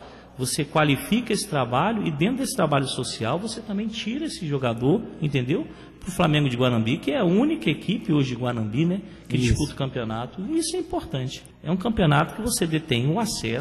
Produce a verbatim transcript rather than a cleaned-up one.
Você qualifica esse trabalho e dentro desse trabalho social você também tira esse jogador, entendeu? Para o Flamengo de Guanambi, que é a única equipe hoje de Guanambi, né, que isso. disputa o campeonato. E isso é importante. É um campeonato que você detém o acesso